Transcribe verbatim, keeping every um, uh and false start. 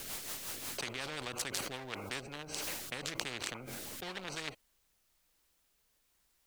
Together, let's explore what business, education, organization,